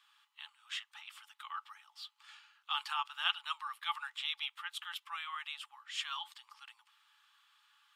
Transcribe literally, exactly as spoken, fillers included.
And who should pay for the guardrails? On top of that, a number of Governor J B Pritzker's priorities were shelved, including a...